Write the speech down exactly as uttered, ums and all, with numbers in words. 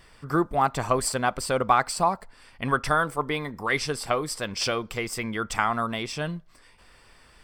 Group want to host an episode of Box Talk in return for being a gracious host and showcasing your town or nation?